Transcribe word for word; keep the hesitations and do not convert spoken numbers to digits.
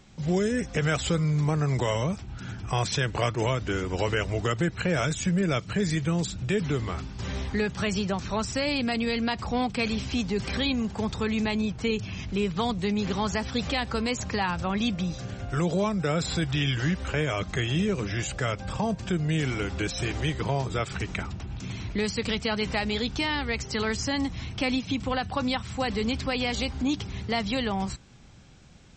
Oui, Emerson Mnangagwa, ancien bras droit de Robert Mugabe, prêt à assumer la présidence dès demain. Le président français Emmanuel Macron qualifie de crime contre l'humanité les ventes de migrants africains comme esclaves en Libye. Le Rwanda se dit, lui, prêt à accueillir jusqu'à trente mille de ces migrants africains. Le secrétaire d'État américain Rex Tillerson qualifie pour la première fois de nettoyage ethnique la violence